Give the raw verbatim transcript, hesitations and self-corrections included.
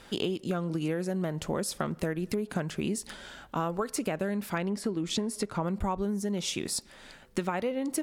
Eight young leaders and mentors from thirty-three countries uh, work together in finding solutions to common problems and issues. Divided into